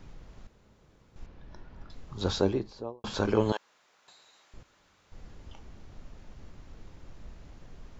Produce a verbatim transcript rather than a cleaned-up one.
Засолить сало в соленое.